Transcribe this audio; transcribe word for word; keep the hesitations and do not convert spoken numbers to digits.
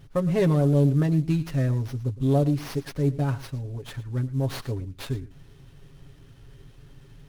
From him I learned many details of the bloody six-day battle which had rent Moscow in two.